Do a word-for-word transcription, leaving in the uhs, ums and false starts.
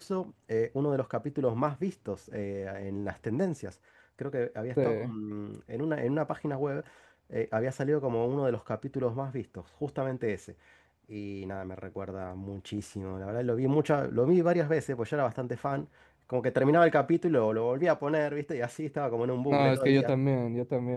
eh, uno de los capítulos más vistos eh, en las tendencias. Creo que había Sí. estado mm, en una, en una página web, eh, había salido como uno de los capítulos más vistos, justamente ese. Y nada, me recuerda muchísimo. La verdad, lo vi mucha, lo vi varias veces, pues yo era bastante fan. Como que terminaba el capítulo, lo volvía a poner, ¿viste? Y así estaba como en un bucle No, es todo el que yo día. también, yo también.